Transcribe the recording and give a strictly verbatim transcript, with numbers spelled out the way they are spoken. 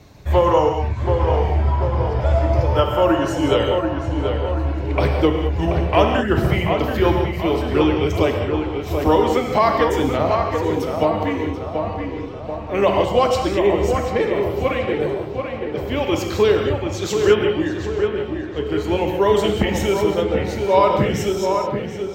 Photo, photo, photo. That photo you see there. Photo you see there. Like the under your feet, the field feels really. It's like frozen pockets and not. So it's bumpy. I don't know. I was watching the game. I was like, man, the footing, the field is clear. It's just really weird. It's really weird. Like there's little frozen pieces and then there's thawed pieces.